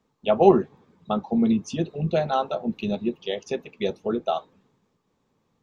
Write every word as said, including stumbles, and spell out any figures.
Jawohl, man kommuniziert untereinander und generiert gleichzeitig wertvolle Daten.